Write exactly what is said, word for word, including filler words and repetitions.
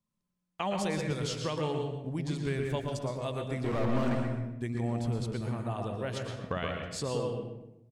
I won't say it's been a struggle. We just been focused on other things with our money than going to spend one hundred dollars at a restaurant. Right. So